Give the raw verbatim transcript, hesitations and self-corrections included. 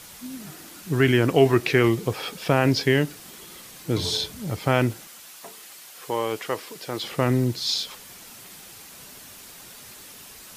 really an overkill of fans here. There's a fan for transference